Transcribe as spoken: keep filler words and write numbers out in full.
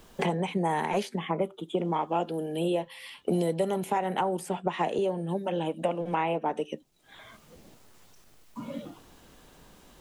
إن إحنا عِشنا حاجات كتير مع بعض، وإن هي إن ده أنا فعلًا أول صُحبة حقيقية، وإن هُم اللي هيفضلوا معايا بعد كده.